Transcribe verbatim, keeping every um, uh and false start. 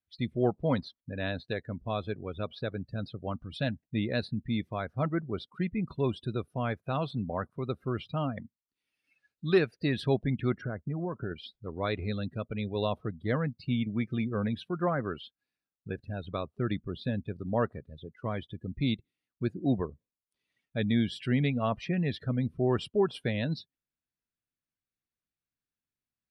sixty-four points. The NASDAQ Composite was up seven tenths of one percent. The S and P five hundred was creeping close to the five thousand mark for the first time. Lyft is hoping to attract new workers. The ride-hailing company will offer guaranteed weekly earnings for drivers. Lyft has about thirty percent of the market as it tries to compete with Uber. A new streaming option is coming for sports fans.